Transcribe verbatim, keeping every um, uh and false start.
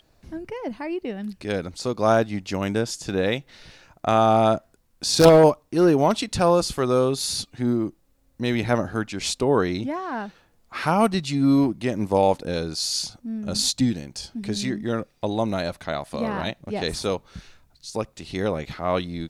I'm good. How are you doing? Good. I'm so glad you joined us today. Uh, so, Ilya, why don't you tell us, for those who maybe haven't heard your story, yeah, how did you get involved as mm. a student? Because mm-hmm. you're you're an alumni of Chi Alpha, yeah. right? Okay, yes. So I'd just like to hear like how you